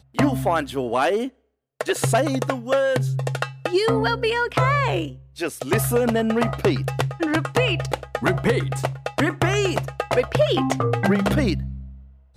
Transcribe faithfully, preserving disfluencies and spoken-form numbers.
You'll find your way. Just say the words. You will be okay. Just listen and repeat. Repeat. Repeat. Repeat. Repeat. Repeat.